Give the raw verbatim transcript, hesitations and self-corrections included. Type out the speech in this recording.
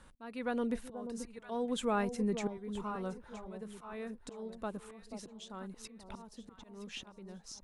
Maggie ran on before to see that all was right in the dreary parlour, where the fire, dulled by the frosty sunshine, seemed part of the general shabbiness.